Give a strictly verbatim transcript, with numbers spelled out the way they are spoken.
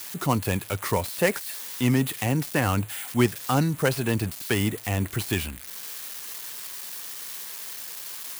content across text, image and sound with unprecedented speed and precision.